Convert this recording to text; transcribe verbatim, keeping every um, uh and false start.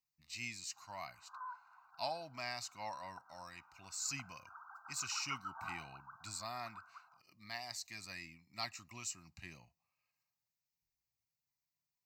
Jesus Christ. All masks are, are, are a placebo. It's a sugar pill designed mask as a nitroglycerin pill.